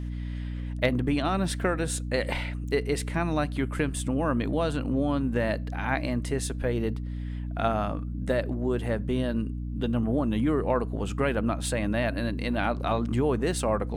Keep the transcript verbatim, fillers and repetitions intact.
And to be honest, Curtis, it's kind of like your Crimson Worm. It wasn't one that I anticipated uh, that would have been the number one. Now, your article was great. I'm not saying that. And, and I, I enjoy this article